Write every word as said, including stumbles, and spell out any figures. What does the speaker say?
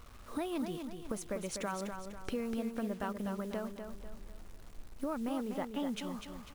Landy, whispered Estrella, peering in from the balcony window. You're Mammy the angel.